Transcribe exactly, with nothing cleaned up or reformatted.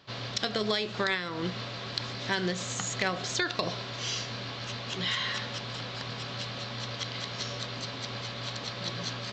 of the light brown on this scalp circle.